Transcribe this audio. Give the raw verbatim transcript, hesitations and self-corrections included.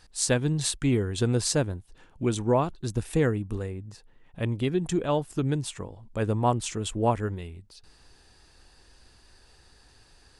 Seven spears, and the seventh was wrought as the fairy blades, and given to Elf the minstrel by the monstrous water maids.